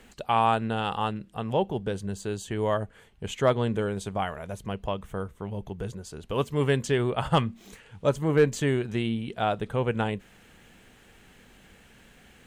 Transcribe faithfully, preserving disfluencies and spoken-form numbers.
on uh, on on local businesses who are you know, struggling during this environment. That's my plug for, for local businesses. But let's move into um, let's move into the uh, the COVID nineteen.